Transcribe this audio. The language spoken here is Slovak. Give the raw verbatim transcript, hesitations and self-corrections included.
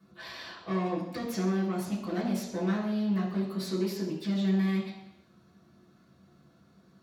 O, to celé vlastne konanie spomalí, nakoľko súdy sú vyťažené.